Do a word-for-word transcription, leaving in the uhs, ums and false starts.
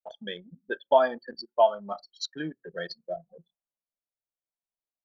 mean that biointensive farming must exclude the grazing boundary?